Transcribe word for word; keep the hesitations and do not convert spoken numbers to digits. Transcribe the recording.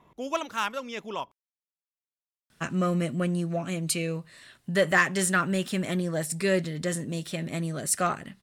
กูก็รำคาญไม่ต้องเมียกูหรอก That moment when you want him to, that that does not make him any less good and it doesn't make him any less God